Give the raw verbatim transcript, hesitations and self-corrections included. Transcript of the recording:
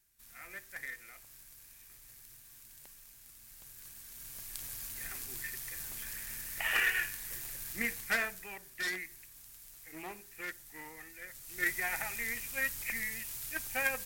Annetta Hedlund. Mitt färderdeg Montegård, med Hallis rätt kyss, ett